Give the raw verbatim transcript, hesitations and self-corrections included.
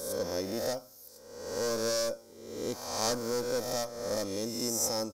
भागी था और एक हार्ड वर्कर था, बड़ा मेहनती इंसान